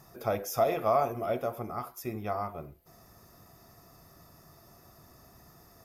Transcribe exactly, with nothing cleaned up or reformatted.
Teixeira im Alter von achtzehn Jahren.